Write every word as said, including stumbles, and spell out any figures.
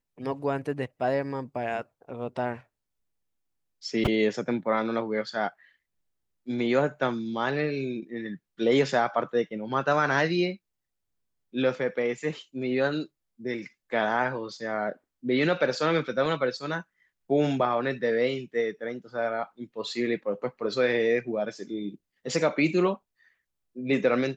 unos guantes de Spider-Man para rotar. Sí, esa temporada no la jugué, o sea, me iba tan mal en, en el play, o sea, aparte de que no mataba a nadie, los F P S me iban del carajo, o sea, veía una persona, me enfrentaba a una persona, pum, bajones de veinte, treinta, o sea, era imposible, y por, pues, por eso dejé de jugar ese, ese capítulo, literalmente